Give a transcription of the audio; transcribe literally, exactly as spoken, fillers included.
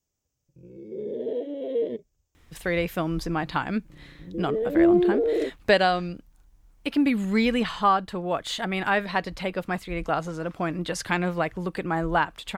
three D films in my time, not a very long time, but um, it can be really hard to watch. I mean, I've had to take off my three D glasses at a point and just kind of like look at my lap to try